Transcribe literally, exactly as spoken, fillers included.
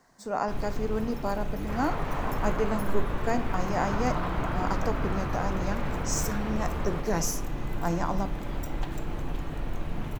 Surah Al-Kafirun ni para pendengar adalah merupakan ayat-ayat uh, atau pernyataan yang sangat tegas. Uh, yang Allah